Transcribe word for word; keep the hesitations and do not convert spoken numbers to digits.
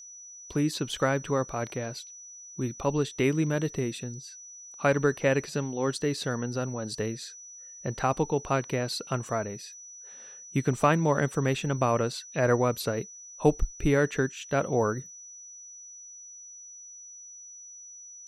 Please subscribe to our podcast. We publish daily meditations, Heidelberg Catechism Lord's Day sermons on Wednesdays, and topical podcasts on Fridays. You can find more information about us at our website, hope p r church dot org.